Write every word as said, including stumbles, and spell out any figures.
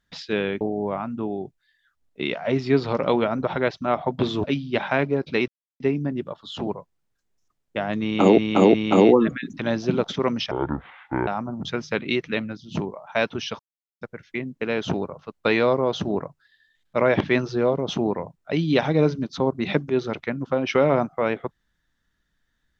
بس هو عنده عايز يظهر قوي، عنده حاجة اسمها حب الظهور، أي حاجة تلاقيه دايما يبقى في الصورة. يعني هو هو هو لما تنزل لك صورة مش عارف عمل مسلسل ايه تلاقيه منزل صورة، حياته الشخصية سافر فين تلاقي صورة، في الطيارة صورة، رايح فين زيارة صورة، أي حاجة لازم يتصور، بيحب يظهر كأنه فاهم شوية هنح- هيحط